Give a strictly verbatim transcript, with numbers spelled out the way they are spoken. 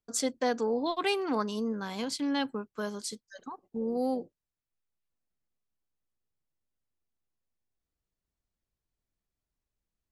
칠 때도 홀인원이 있나요? 실내 골프에서 칠 때도? 오,